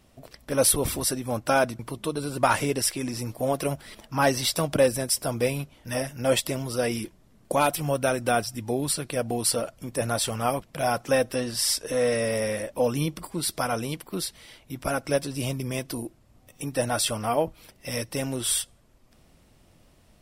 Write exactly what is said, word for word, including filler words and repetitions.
pela sua força de vontade, por todas as barreiras que eles encontram, mas estão presentes também, né? Nós temos aí quatro modalidades de bolsa, que é a Bolsa Internacional para atletas é, olímpicos, paralímpicos e para atletas de rendimento internacional. É, temos